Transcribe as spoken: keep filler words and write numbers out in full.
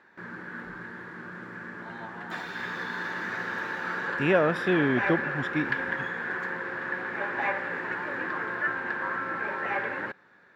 Det er også øh, dumt måske.